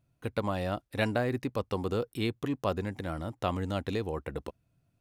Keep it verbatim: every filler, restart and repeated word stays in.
ഘട്ടമായ രണ്ടായിരത്തി പത്തൊമ്പത് ഏപ്രിൽ പതിനെട്ടിനാണ് തമിഴ്നാട്ടിലെ വോട്ടെടുപ്പ്.